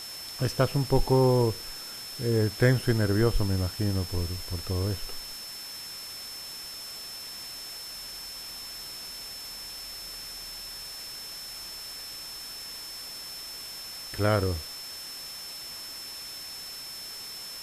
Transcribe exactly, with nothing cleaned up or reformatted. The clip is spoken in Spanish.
Estás un poco eh, tenso y nervioso, me imagino, por, por todo esto. Claro,